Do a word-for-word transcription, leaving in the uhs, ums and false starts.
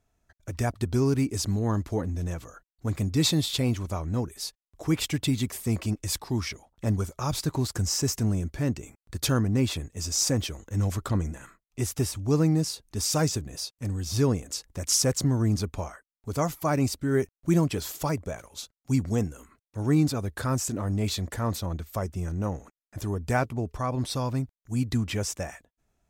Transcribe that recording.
Adaptability is more important than ever. When conditions change without notice, quick strategic thinking is crucial. And with obstacles consistently impending, determination is essential in overcoming them. It's this willingness, decisiveness, and resilience that sets Marines apart. With our fighting spirit, we don't just fight battles, we win them. Marines are the constant our nation counts on to fight the unknown. And through adaptable problem solving, we do just that.